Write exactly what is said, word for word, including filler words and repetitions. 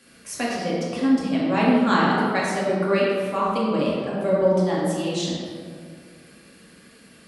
expected it to come to him riding high on the crest of a great frothing wave of verbal denunciation.